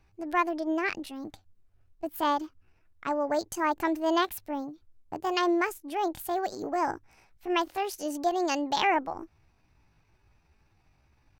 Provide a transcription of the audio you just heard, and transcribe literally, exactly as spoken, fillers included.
The brother did not drink, but said, "I will wait till I come to the next spring, but then I must drink, say what you will, for my thirst is getting unbearable."